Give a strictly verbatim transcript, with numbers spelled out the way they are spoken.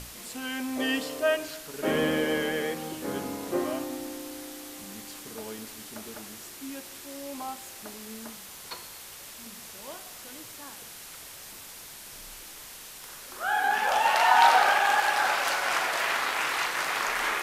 nicht entsprechen kann. Mit freundlichem Gruß, dir Thomas P. Und so soll es sein.